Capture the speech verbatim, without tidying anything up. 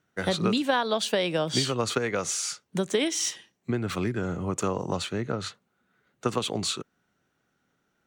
Het dat... Miva Las Vegas. Miva Las Vegas. Dat is? Minder valide Hotel Las Vegas. Dat was ons